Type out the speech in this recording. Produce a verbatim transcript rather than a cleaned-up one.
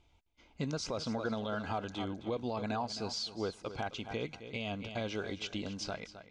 In this lesson, we're going to learn how to do weblog analysis with Apache Pig and Azure H D Insight.